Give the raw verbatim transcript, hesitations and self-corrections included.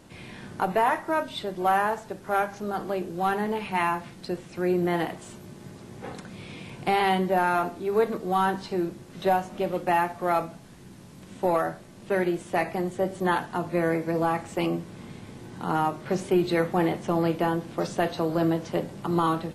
A back rub should last approximately one and a half to three minutes. And uh, you wouldn't want to just give a back rub for thirty seconds. It's not a very relaxing uh, procedure when it's only done for such a limited amount of